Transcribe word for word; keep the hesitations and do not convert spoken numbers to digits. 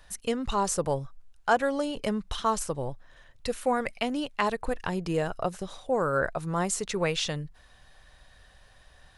It's impossible, utterly impossible, to form any adequate idea of the horror of my situation.